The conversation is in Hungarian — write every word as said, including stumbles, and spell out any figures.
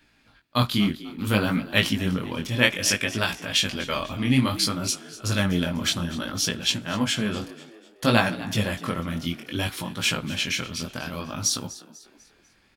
Aki velem egy időben volt gyerek, ezeket látta esetleg a, a Minimaxon, az, az remélem most nagyon-nagyon szélesen elmosolyodott. Talán gyerekkorom egyik legfontosabb mesesorozatáról van szó.